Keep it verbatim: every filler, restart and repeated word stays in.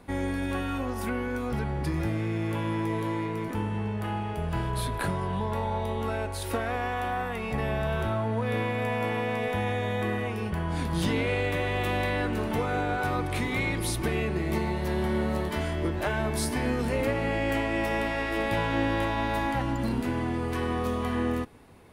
through the day. So come on, let's find our way. Yeah, and the world keeps spinning, but I'm still here.